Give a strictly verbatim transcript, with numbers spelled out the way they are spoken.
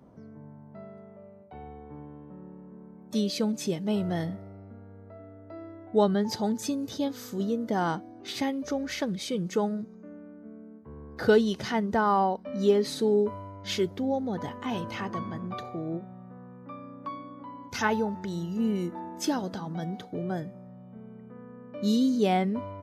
弟兄姐妹们，我们从今天福音的山中圣训中，可以看到耶稣是多么的爱他的门徒。他用比喻教导门徒们，遗言